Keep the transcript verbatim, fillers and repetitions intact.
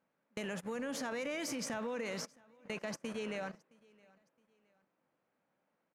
de los buenos saberes y sabores de Castilla y León.